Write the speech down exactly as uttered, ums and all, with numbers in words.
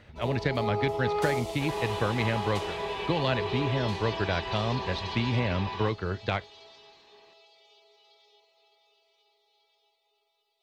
I want to tell you about my good friends Craig and Keith at Birmingham Broker. Go online at b ham broker dot com. That's b ham broker dot com.